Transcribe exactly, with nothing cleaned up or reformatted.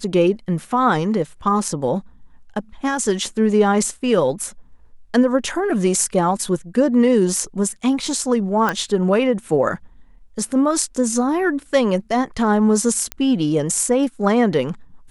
investigate and find, if possible, a passage through the ice fields, and the return of these scouts with good news was anxiously watched and waited for, as the most desired thing at that time was a speedy and safe landing